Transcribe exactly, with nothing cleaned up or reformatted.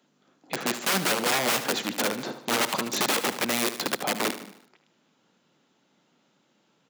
If we find that wildlife has returned, we will consider opening it to the public.